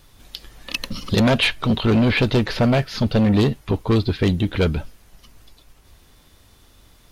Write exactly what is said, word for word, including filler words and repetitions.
Les matchs contre le Neuchâtel Xamax sont annulés pour cause de faillite du club.